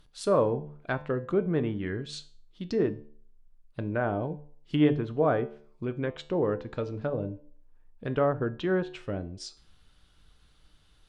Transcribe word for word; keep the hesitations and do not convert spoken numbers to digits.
So, after a good many years, he did. And now, he and his wife live next door to Cousin Helen, and are her dearest friends.